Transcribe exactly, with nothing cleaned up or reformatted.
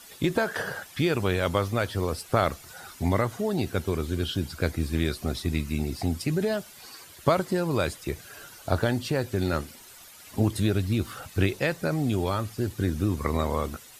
Итак, первая обозначила старт в марафоне, который завершится, как известно, в середине сентября, партия власти, окончательно утвердив при этом нюансы предвыборного